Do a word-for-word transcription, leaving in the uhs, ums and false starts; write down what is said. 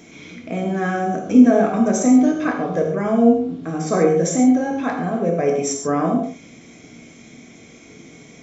And uh, in the on the center part of the brown, uh, sorry, the center part uh, whereby it is brown,